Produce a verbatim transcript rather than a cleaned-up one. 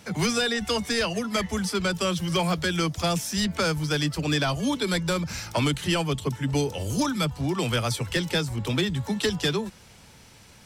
Vous allez tenter Roule ma poule ce matin, je vous en rappelle le principe. Vous allez tourner la roue de Magnum en me criant votre plus beau Roule ma poule. On verra sur quelle case vous tombez et du coup quel cadeau